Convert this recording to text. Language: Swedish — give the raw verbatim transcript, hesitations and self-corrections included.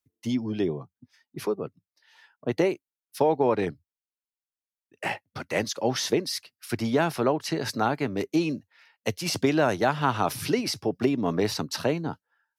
de udlever i fodbolden. Og i dag foregår det ja, på dansk og svensk, fordi jeg har fået lov til at snakke med en af de spillere, jeg har haft flest problemer med som træner,